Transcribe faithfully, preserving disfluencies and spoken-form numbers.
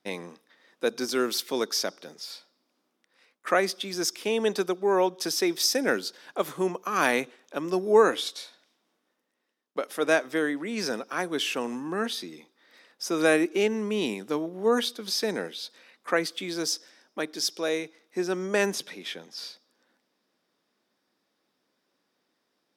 that deserves full acceptance. Christ Jesus came into the world to save sinners, of whom I am the worst. But for that very reason, I was shown mercy, so that in me, the worst of sinners, Christ Jesus might display his immense patience